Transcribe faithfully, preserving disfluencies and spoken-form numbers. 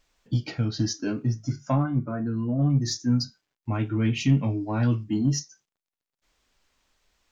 ecosystem is defined by the long-distance migration of wild beasts.